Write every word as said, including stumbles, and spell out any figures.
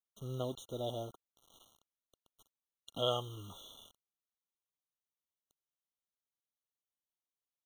notes that I have. Um,